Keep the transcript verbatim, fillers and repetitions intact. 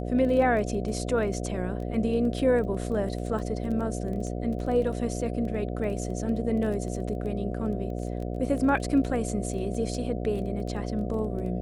Familiarity destroys terror, and the incurable flirt fluttered her muslins and played off her second-rate graces under the noses of the grinning convicts, with as much complacency as if she had been in a Chatham ballroom.